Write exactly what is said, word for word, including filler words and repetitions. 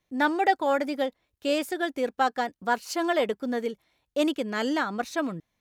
നമ്മുടെ കോടതികൾ കേസുകൾ തീർപ്പാക്കാൻ വർഷങ്ങൾ എടുക്കുന്നതിൽ എനിക്ക് നല്ല അമർഷമുണ്ട്.